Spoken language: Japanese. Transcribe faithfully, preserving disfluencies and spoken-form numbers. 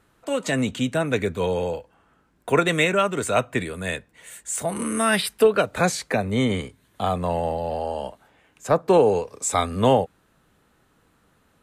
父ちゃんに聞いたんだけど、これでメールアドレス合ってるよね。そんな人が確かに、あのー、佐藤さんの